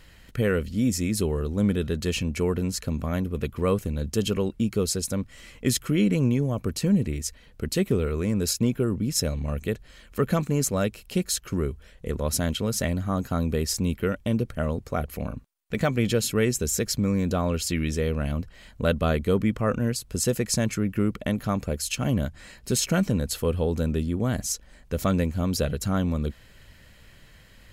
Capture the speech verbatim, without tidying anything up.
A pair of Yeezys, or limited edition Jordans, combined with a growth in a digital ecosystem, is creating new opportunities, particularly in the sneaker resale market, for companies like Kicks Crew, a Los Angeles and Hong Kong-based sneaker and apparel platform. The company just raised a six million dollars Series A round, led by Gobi Partners, Pacific Century Group, and Complex China, to strengthen its foothold in the U S. The funding comes at a time when the